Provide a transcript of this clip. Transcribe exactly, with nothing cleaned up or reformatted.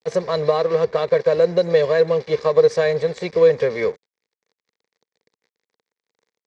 कासिम अनवारुल हक काकड़ का लंदन में गैर मुल्की खबर साइन एजेंसी को इंटरव्यू।